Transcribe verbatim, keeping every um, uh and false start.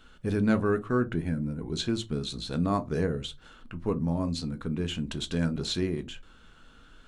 It had never occurred to him that it was his business and not theirs to put Mons in a condition to stand a siege.